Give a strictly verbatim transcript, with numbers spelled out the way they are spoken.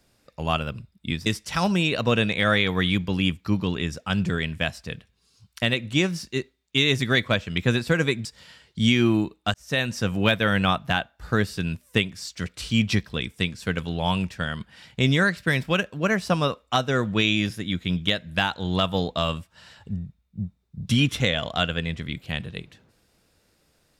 a lot of them use, is tell me about an area where you believe Google is underinvested. And it gives, it, it is a great question because it sort of gives you a sense of whether or not that person thinks strategically, thinks sort of long-term. In your experience, what what are some of other ways that you can get that level of detail out of an interview candidate?